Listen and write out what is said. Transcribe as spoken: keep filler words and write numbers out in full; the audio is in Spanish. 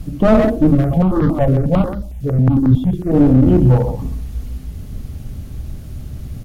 Estoy en la localidad del municipio de Vigo.